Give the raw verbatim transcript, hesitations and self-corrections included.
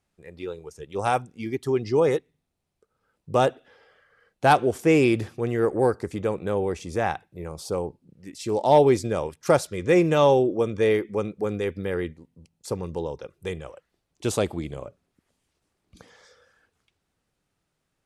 and dealing with it. You'll have, you get to enjoy it, but that will fade when you're at work if you don't know where she's at, you know, so she'll always know. Trust me, they know when they, when, when they've married someone below them. They know it, just like we know it.